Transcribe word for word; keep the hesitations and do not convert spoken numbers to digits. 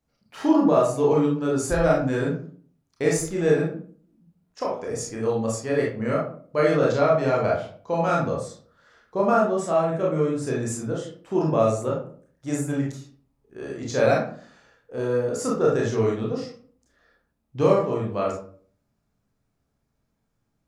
tur bazlı oyunları sevenlerin, eskilerin, çok da eski olması gerekmiyor, bayılacağı bir haber. Commandos. Commandos harika bir oyun serisidir. Tur bazlı, gizlilik e, içeren e, strateji oyunudur. dört oyun var